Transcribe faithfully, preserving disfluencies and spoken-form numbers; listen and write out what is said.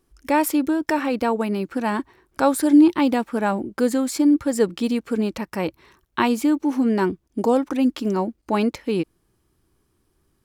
गासैबो गाहाय दावबायनायफोरा गावसोरनि आयदाफोराव गोजौसिन फोजोबगिरिफोरनि थाखाय आइजो बुहुमनां गल्फ रेंकिंआव पइन्ट होयो।